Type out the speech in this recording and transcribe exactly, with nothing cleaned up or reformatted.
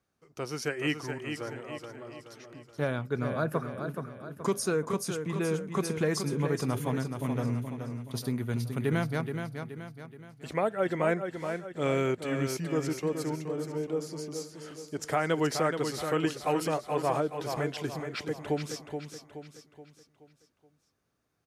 Das ist ja eh gut, eh seine Art zu spielen. Ja, ja, genau. Einfach, einfach, einfach kurze, kurze Spiele, kurze Plays und immer weiter nach vorne und dann das Ding gewinnen. Von dem her, ja. Ich mag allgemein äh, die Receiver-Situation bei den Raiders. Das ist jetzt keiner, wo ich sage, das ist völlig außer, außerhalb des menschlichen Spektrums.